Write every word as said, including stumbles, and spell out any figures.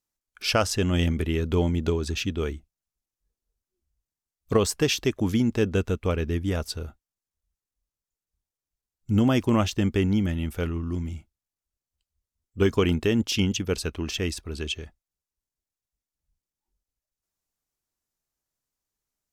șase noiembrie două mii douăzeci și doi. Rostește cuvinte dătătoare de viață. Nu mai cunoaștem pe nimeni în felul lumii. doi Corinteni cinci, versetul șaisprezece.